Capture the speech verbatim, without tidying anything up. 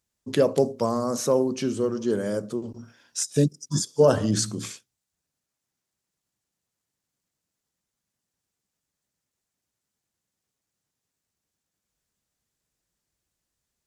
que a poupança ou o tesouro direto sem se expor a riscos.